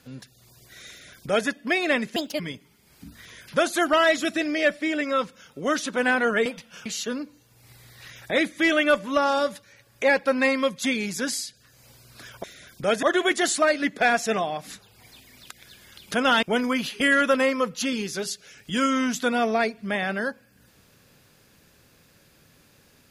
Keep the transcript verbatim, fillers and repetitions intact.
And does it mean anything to me? Does there rise within me a feeling of worship and adoration? A feeling of love at the name of Jesus? Does it, or do we just slightly pass it off? Tonight, when we hear the name of Jesus used in a light manner,